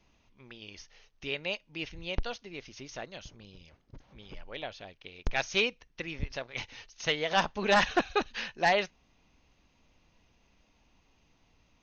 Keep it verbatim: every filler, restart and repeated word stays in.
mis tiene bisnietos de dieciséis años mi, mi abuela, o sea que casi tri, o sea, se llega a apurar la